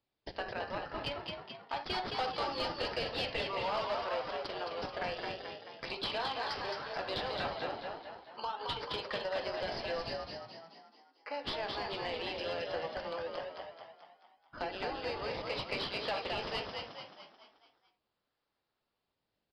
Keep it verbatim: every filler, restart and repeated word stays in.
Так радостно. Отец потом несколько дней пребывал в отвратительном настроении. Кричал на всех, обижал работу. Маму частенько доводил до слез. Как же она ненавидела этого Кнута. Холеный выскочка, чьи капризы